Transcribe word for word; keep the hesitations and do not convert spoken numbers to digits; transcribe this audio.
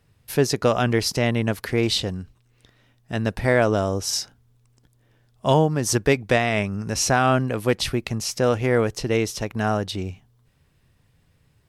physical understanding of creation and the parallels. Om is the Big Bang, the sound of which we can still hear with today's technology.